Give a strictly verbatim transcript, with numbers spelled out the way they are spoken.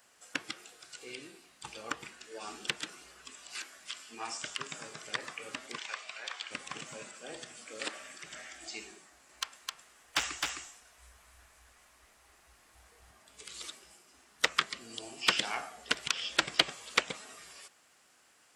n dot one mask two five five dot two five five dot two five five dot zero. No sharp